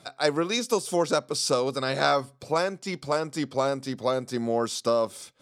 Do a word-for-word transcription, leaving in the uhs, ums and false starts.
I released those four episodes, and I have plenty, plenty, plenty, plenty more stuff